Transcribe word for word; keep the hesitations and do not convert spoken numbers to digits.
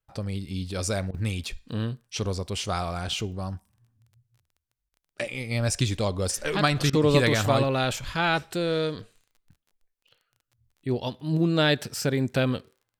így, így az elmúlt négy mm. sorozatos vállalásukban. Én ez kicsit aggaszt. Hát Mind, a sorozatos vállalás, hagy... hát jó, a Moon Knight szerintem